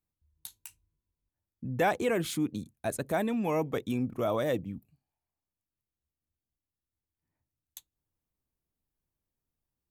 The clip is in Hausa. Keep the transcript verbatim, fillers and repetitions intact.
Da'irar shuɗi a tsakanin murabba'in rawaya biyu.